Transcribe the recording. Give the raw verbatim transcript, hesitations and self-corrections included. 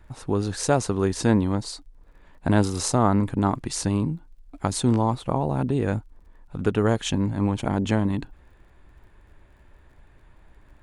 was excessively sinuous, and as the sun could not be seen, I soon lost all idea of the direction in which I had journeyed.